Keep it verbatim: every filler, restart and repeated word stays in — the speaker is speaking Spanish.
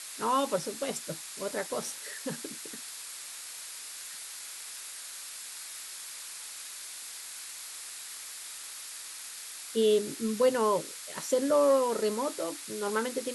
No, por supuesto, otra cosa. Y bueno, hacerlo remoto normalmente tiene